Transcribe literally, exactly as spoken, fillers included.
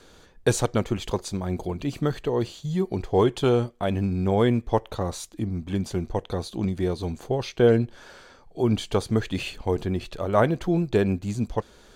Es hat natürlich trotzdem einen Grund. Ich möchte euch hier und heute einen neuen Podcast im Blinzeln Podcast Universum vorstellen. Und das möchte ich heute nicht alleine tun, denn diesen Podcast